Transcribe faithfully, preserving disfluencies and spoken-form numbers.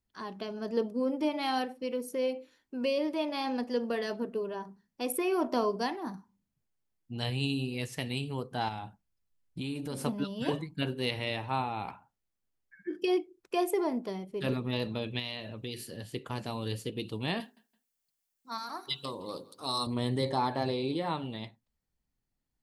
आटा मतलब गूंद देना है और फिर उसे बेल देना है, मतलब बड़ा भटूरा। ऐसा ही होता होगा ना? नहीं, ऐसे नहीं होता। ये तो ऐसा सब लोग नहीं है? गलती करते हैं, हाँ। तो कै, कैसे बनता है फिर ये? चलो मैं मैं अभी सिखाता हूँ रेसिपी तुम्हें। हाँ। देखो, अ, मैदे का आटा ले लिया हमने।